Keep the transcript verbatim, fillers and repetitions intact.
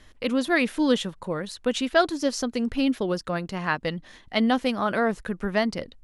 It was very foolish, of course, but she felt as if something painful was going to happen, and nothing on earth could prevent it.